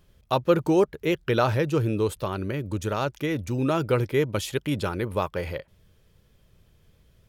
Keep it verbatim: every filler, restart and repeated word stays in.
اپر کوٹ ایک قلعہ ہے جو ہندوستان میں گجرات کے جوناگڑھ کے مشرقی جانب واقع ہے۔